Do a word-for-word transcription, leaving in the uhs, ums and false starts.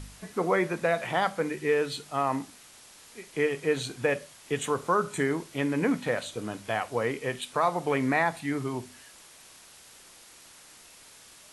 The way that that happened is, um, is that it's referred to in the New Testament that way. It's probably Matthew who